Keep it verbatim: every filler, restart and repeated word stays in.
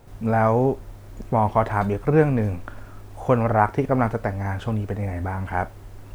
แล้วหมอขอถามอีกเรื่องหนึ่งคนรักที่กำลังจะแต่งงานช่วงนี้เป็นยังไงบ้างครับ